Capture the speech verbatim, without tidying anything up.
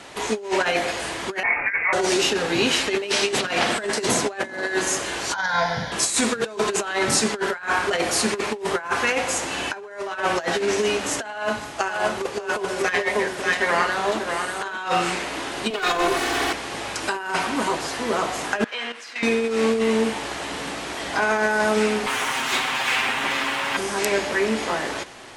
cool like Alicia Reach. They make these like printed sweaters, um, super dope designs, super gra like super cool graphics. I wear a lot of Legends League stuff. Um, local designer here from Toronto. Um, you know, uh, who else? Who else? I'm into. Um, I'm having a brain fart.